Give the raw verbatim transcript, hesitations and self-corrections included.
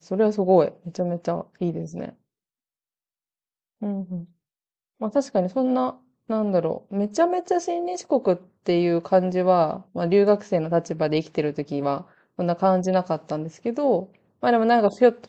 それはすごい。めちゃめちゃいいですね。うんうん。まあ確かにそんな、なんだろう。めちゃめちゃ親日国っていう感じは、まあ留学生の立場で生きてるときは、そんな感じなかったんですけど、まあでもなんかひょっ